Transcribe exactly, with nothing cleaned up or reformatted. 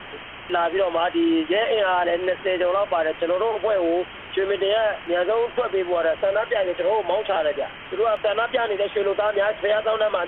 လာပြီးတော့မှဒီရဲအင်အားနဲ့နှစ်ဆယ်ကျော်လောက်ပါတယ်ကျွန်တော်တို့အဖွဲ့ကိုရွှေမတင်ကအများဆုံးထွက်ပေးဖို့ရတဲ့ဆန္ဒပြနေကျွန်တော်တို့မောင်းချရတယ်ဗျသူတို့ကဆန္ဒပြနေတဲ့ရွှေလူသားများဖျားဆောင်တဲ့မှာ